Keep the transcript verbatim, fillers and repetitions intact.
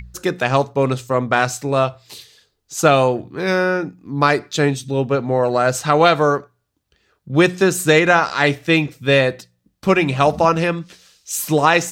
Let's get the health bonus from Bastila. So, eh, might change a little bit more or less. However, with this Zeta, I think that putting health on him, Slice